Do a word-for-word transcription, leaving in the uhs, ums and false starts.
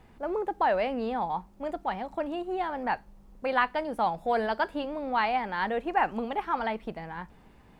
แล้วมึงจะปล่อยไว้อย่างนี้หรอมึงจะปล่อยให้คนเหี้ยๆมันแบบไปรักกันอยู่สองคนแล้วก็ทิ้งมึงไว้อะนะโดยที่แบบมึงไม่ได้ทำอะไรผิดอะนะ